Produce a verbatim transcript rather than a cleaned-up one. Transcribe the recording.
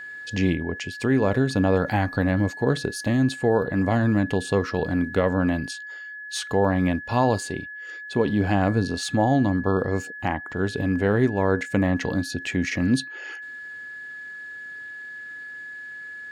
G, which is three letters, another acronym, of course. It stands for Environmental, Social, and Governance Scoring and Policy. So what you have is a small number of actors in very large financial institutions